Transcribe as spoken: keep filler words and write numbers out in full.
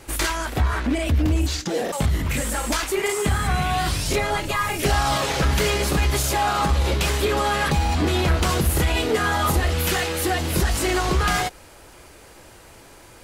Stop, make me stress, cause I want you to know, girl, I gotta go, I'm finished with the show. If you want me, I won't say no. Touch, touch, touch, touching on my